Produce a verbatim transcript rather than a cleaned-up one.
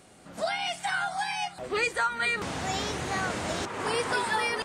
Please don't leave! Please don't leave! Please don't leave! Please don't leave!